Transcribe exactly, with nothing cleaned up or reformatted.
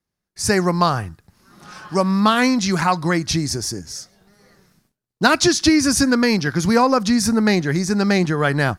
Say remind. Remind you how great Jesus is. Not just Jesus in the manger, because we all love Jesus in the manger. He's in the manger right now.